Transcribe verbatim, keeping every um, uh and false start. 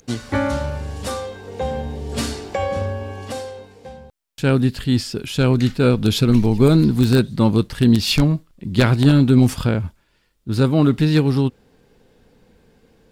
Chère auditrice, cher auditeur de Shalom Bourgogne, vous êtes dans votre émission « Gardien de mon frère ». Nous avons le plaisir aujourd'hui